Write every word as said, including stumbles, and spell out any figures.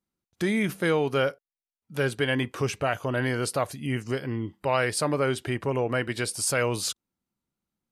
Do you feel that there's been any pushback on any of the stuff that you've written by some of those people, or maybe just the sales